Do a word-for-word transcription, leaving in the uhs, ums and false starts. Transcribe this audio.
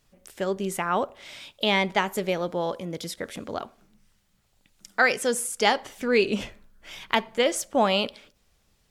fill these out, and that's available in the description below. All right, so step three. At this point,